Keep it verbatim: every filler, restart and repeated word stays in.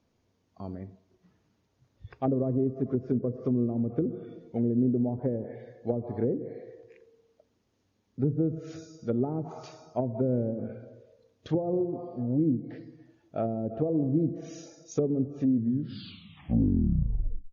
ஆமென். ஆண்டவராகிய இயேசு கிறிஸ்துவின் பரிசுத்தமுள்ள நாமத்தில் உங்களை மீண்டுமாக வாழ்த்துகிறேன். This is the last of the twelve week, uh, twelve weeks sermon series